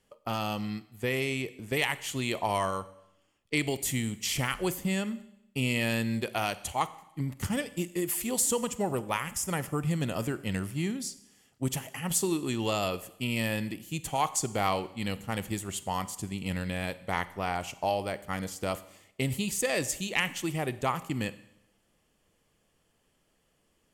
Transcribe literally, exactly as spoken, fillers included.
um, they they actually are able to chat with him and uh, talk. Kind of, it, it feels so much more relaxed than I've heard him in other interviews, which I absolutely love. And he talks about, you know, kind of his response to the internet, backlash, all that kind of stuff. And he says he actually had a document